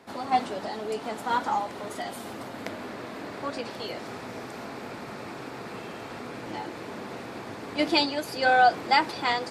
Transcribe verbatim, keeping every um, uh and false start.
four hundred, and we can start our process. Put it here. Now, you can use your left hand